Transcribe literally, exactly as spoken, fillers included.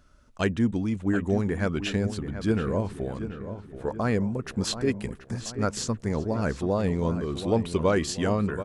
I do believe we are going to have the chance of a dinner off one, for I am much mistaken if that's not something alive lying on those lumps of ice yonder.